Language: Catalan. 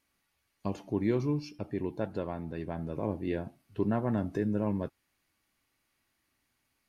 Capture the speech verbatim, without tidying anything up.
Els curiosos, apilotats a banda i banda de la via, donaven a entendre el mateix.